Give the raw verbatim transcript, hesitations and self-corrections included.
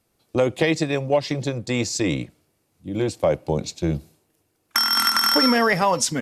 Located in Washington, D C You lose five points, too. Queen Mary Howard Smith.